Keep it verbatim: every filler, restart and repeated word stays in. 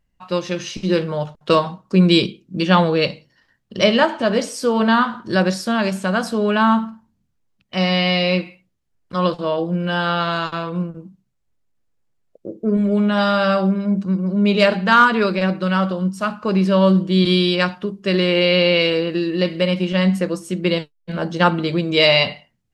c'è uscito il morto, quindi diciamo che e l'altra persona, la persona che è stata sola, è, non lo so, un, uh, un, un, uh, un- un miliardario che ha donato un sacco di soldi a tutte le, le beneficenze possibili e immaginabili, quindi è